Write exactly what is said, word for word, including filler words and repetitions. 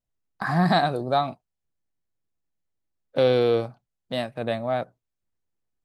อ่าถูกต้องเออเนี่ยแสดงว่า